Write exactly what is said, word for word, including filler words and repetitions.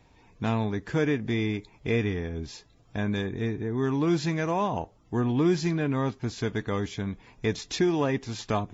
Not only could it be, it is. And it, it, we're losing it all. We're losing the North Pacific Ocean. It's too late to stop